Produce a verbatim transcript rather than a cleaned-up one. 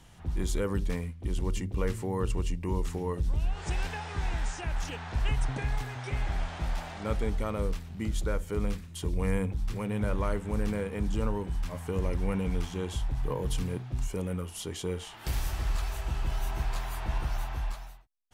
It's everything. It's what you play for. It's what you do it for. Another interception. It's Barrett again. Nothing kind of beats that feeling to win. Winning at life, winning at, in general. I feel like winning is just the ultimate feeling of success.